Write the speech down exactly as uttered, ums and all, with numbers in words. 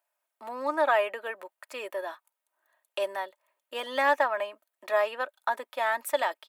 മൂന്ന് റൈഡുകൾ ബുക്ക് ചെയ്തതാ, എന്നാൽ എല്ലാ തവണയും ഡ്രൈവർ അത് ക്യാൻസൽ ആക്കി.